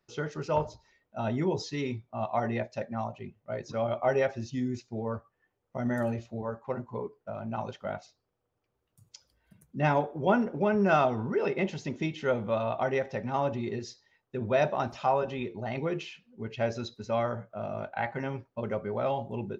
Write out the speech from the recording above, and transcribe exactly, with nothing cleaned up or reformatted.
search results, uh, you will see uh, R D F technology, right? So R D F is used for primarily for quote unquote uh, knowledge graphs. Now, one, one uh, really interesting feature of uh, R D F technology is the Web Ontology Language, which has this bizarre uh, acronym, O W L, a little bit